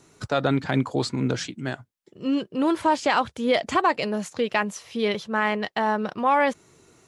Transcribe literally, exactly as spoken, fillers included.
da dann keinen großen Unterschied mehr. Nun forscht ja auch die Tabakindustrie ganz viel. Ich meine, ähm, Morris